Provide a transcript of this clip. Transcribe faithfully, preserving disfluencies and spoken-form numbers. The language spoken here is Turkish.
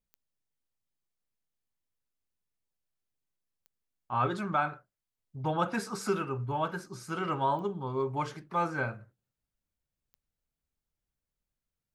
Abicim ben domates ısırırım. Domates ısırırım, aldın mı? Böyle boş gitmez yani.